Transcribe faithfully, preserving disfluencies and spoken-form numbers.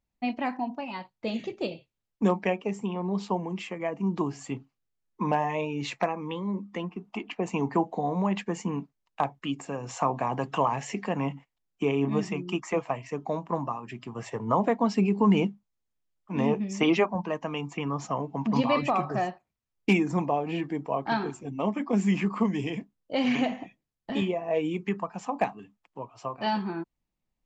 Também pra acompanhar, tem que ter. Não, pior que assim, eu não sou muito chegada em doce. Mas pra mim tem que ter, tipo assim, o que eu como é tipo assim, a pizza salgada clássica, né? E aí você, o que Uhum, que você faz? Você compra um balde que você não vai conseguir comer, né? uhum. Seja completamente sem noção, compra um De balde que você... pipoca. Isso, um balde de pipoca que Ah. você não vai conseguir comer. E aí, pipoca salgada. Pipoca salgada. Aham.